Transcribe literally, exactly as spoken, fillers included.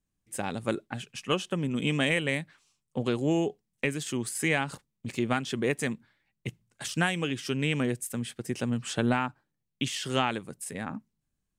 צה"ל, אבל שלושת המינויים האלה עוררו איזשהו שיח, מכיוון שבעצם את השניים הראשונים היועצת המשפטית לממשלה אישרה לבצע,